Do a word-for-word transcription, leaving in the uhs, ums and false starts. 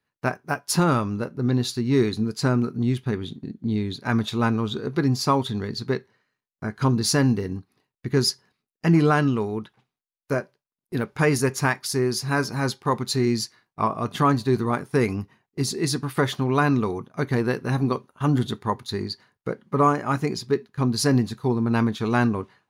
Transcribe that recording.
that that term that the minister used and the term that the newspapers use, amateur landlords, a bit insulting, really. It's a bit uh, condescending, because any landlord that, you know, pays their taxes, has has properties, are, are trying to do the right thing, is is a professional landlord. Okay, they, they haven't got hundreds of properties, but but I, I think it's a bit condescending to call them an amateur landlord.